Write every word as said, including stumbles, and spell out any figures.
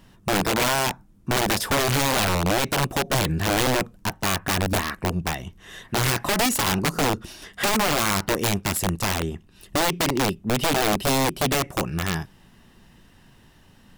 เหมือนกับว่ามันจะช่วยให้เราไม่ต้องพบเห็นทำให้ลดอัตราการอยากลงไปนะฮะข้อที่สามก็คือให้เวลาตัวเองตัดสินใจนี่เป็นอีกวิธีหนึ่งที่ที่ได้ผลนะฮะ